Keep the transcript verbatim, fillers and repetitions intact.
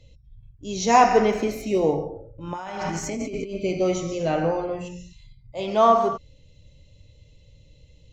e já beneficiou mais de cento e trinta e dois mil alunos em nove